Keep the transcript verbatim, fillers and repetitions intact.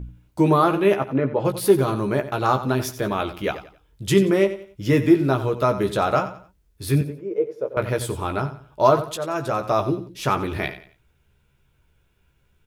कुमार ने अपने बहुत से गानों में अलापना इस्तेमाल किया, जिनमें ये दिल न होता बेचारा, जिंदगी एक सफर है सुहाना और चला जाता हूं शामिल हैं।